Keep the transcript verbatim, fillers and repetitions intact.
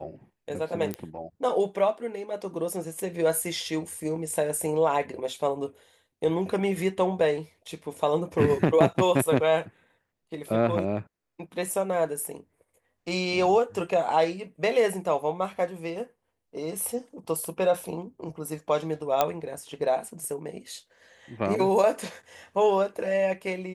bom. Deve ser Exatamente. muito bom. Não, o próprio Ney Matogrosso, não sei se você viu, assistiu o filme e saiu assim, em lágrimas, falando, eu nunca me vi tão bem. Tipo, falando pro, pro ator, sabe? Qual é? Que ele ficou Aham. impressionado, assim. E outro que aí, beleza, então, vamos marcar de ver esse. Eu tô super afim. Inclusive, pode me doar o ingresso de graça do seu mês. E o Vamos. outro, o outro é aquele